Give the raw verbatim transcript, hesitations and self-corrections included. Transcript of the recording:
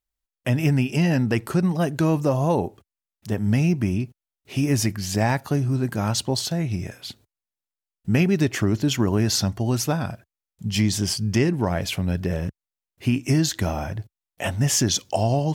And in the end, they couldn't let go of the hope that maybe he is exactly who the Gospels say he is. Maybe the truth is really as simple as that. Jesus did rise from the dead. He is God, and this is all